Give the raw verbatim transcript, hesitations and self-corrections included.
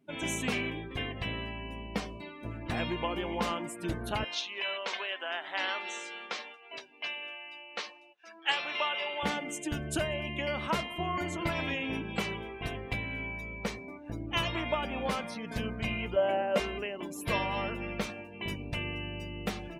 to see. Everybody wants to touch you with their hands. Everybody wants to take a hug for his living. Everybody wants you to be their little star.